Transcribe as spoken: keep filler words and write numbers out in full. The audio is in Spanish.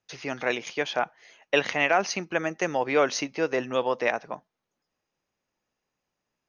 posición religiosa, el general simplemente movió el sitio del nuevo teatro.